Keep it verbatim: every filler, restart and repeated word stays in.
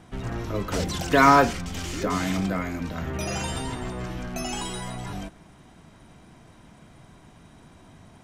Okay. God. Dying, I'm dying, I'm dying.